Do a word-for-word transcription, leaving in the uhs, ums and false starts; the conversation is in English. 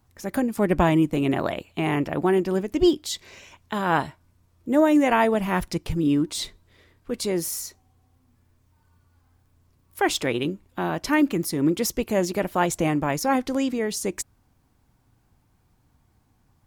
because I couldn't afford to buy anything in L A, and I wanted to live at the beach. Uh, knowing that I would have to commute, which is frustrating, uh, time-consuming, just because you got to fly standby. So I have to leave here six